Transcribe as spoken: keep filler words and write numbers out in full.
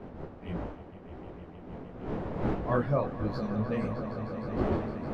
Our help is in the name